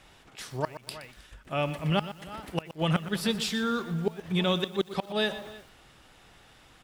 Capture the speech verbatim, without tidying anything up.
trike. Um, I'm not, not like one hundred percent sure what, you know, they would call it.